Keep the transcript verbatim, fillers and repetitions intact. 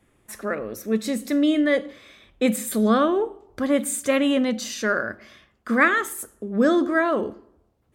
grows, which is to mean that it's slow, but it's steady and it's sure. Grass will grow.